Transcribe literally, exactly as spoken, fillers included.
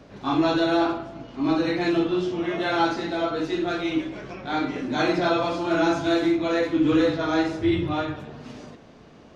আমরা যারা আমাদের এখানে নতুন স্টুডেন্ট যারা আছে তারা বেশিরভাগই গাড়ি চালাবার সময় রাশ ড্রাইভিং করে, একটু জোরে চালায়, স্পিড হয়।